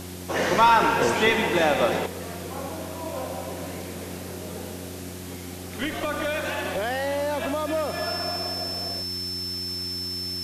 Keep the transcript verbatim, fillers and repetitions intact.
Kom aan, stevig blijven. Vlieg pakken. Ja, kom aan, man.